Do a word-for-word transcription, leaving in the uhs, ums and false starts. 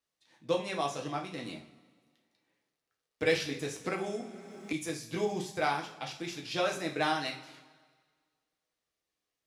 Domnieval sa, že má videnie. Prešli cez prvú i cez druhú stráž, až prišli k železnej bráne.